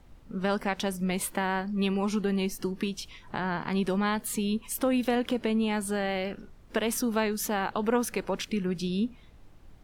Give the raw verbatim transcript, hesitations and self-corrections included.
Veľká časť mesta, nemôžu do nej vstúpiť ani domáci. Stojí veľké peniaze, presúvajú sa obrovské počty ľudí.